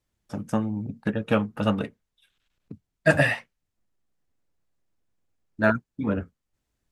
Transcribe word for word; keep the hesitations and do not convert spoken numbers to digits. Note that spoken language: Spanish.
Entonces, creo que van pasando ahí. Nada, y bueno.